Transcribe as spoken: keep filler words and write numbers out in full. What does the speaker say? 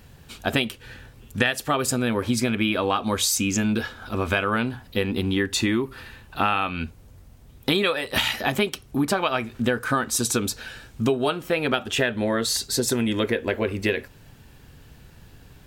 I think that's probably something where he's going to be a lot more seasoned of a veteran in, in year two. Um, and, you know, it, I think we talk about, like, their current systems. The one thing about the Chad Morris system, when you look at, like, what he did at